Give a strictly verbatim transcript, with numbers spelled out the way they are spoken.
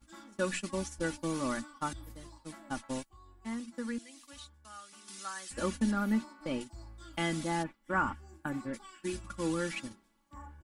sociable circle or a confidential couple, and the relinquished volume lies open on its face and as drops under extreme coercion.